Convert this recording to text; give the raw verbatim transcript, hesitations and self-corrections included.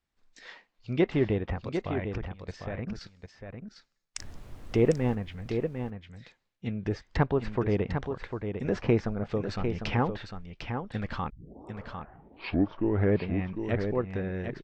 You can get to your data templates get by to your data templates the settings, the settings, data management, data management. In this templates in for this data templates for data. In this case, I'm going to focus on the account, focus on the account and the con in the con. So let's go ahead so and let's go export ahead and the. Ex